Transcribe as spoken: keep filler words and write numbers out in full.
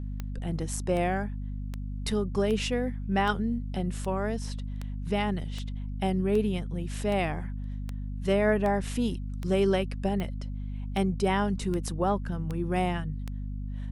and despair, till glacier, mountain, and forest vanished and radiantly fair. There at our feet lay Lake Bennett, and down to its welcome we ran.